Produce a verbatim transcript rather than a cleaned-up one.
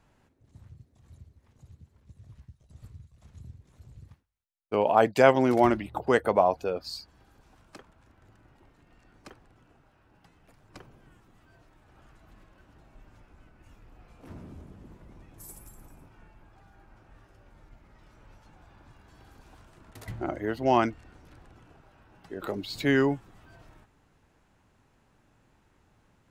So I definitely want to be quick about this. Oh, here's one. Here comes two.